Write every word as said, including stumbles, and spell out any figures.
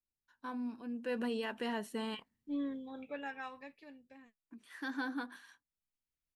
हम उन पे भैया पे हंसे हैं। हम्म, उनको लगा होगा कि उन पे है।